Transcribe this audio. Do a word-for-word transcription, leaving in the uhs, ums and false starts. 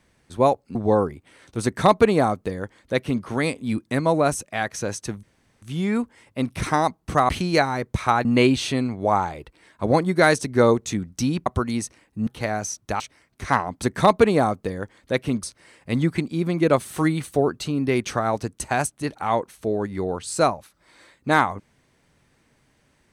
Well, don't worry. There's a company out there that can grant you M L S access to view and comp P I pod nationwide. I want you guys to go to d properties cast dot com. There's a company out there that can, and you can even get a free fourteen-day trial to test it out for yourself. Now,